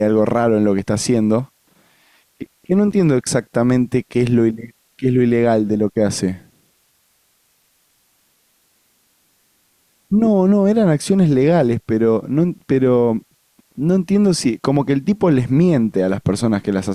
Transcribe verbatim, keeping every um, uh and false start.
algo raro en lo que está haciendo. Que que no entiendo exactamente qué es lo, ile- qué es lo ilegal de lo que hace. No, no, eran acciones legales, pero no, pero no entiendo si, como que el tipo les miente a las personas que las